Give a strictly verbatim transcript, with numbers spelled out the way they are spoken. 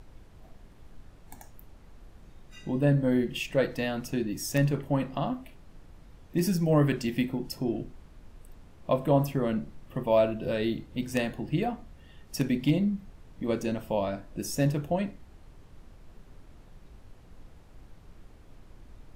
We'll then move straight down to the center point arc. This is more of a difficult tool. I've gone through and provided an example here. To begin, you identify the center point.